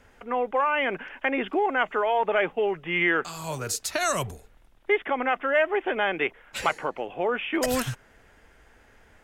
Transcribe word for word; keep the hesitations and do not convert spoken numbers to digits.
O'Brien, and he's going after all that I hold dear. Oh, that's terrible. He's coming after everything, Andy. My purple horseshoes,